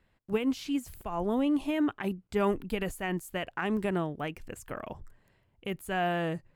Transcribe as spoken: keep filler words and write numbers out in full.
when she's following him, I don't get a sense that I'm gonna like this girl. It's a